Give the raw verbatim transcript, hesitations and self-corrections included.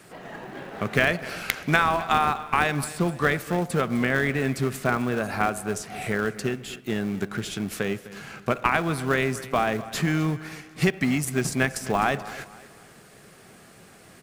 Okay? Now, uh, I am so grateful to have married into a family that has this heritage in the Christian faith, but I was raised by two hippies, this next slide,